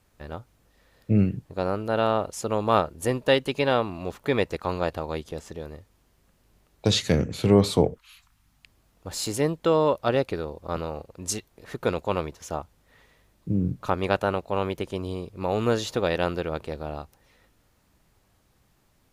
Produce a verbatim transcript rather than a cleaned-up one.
やな。うん。だからなんなら、そのまあ全体的なのも含めて考えた方がいい気がするよね。確かに、それはそまあ、自然と、あれやけど、あの、じ、服の好みとさ、う。うん。髪型の好み的に、まあ同じ人が選んでるわけやから、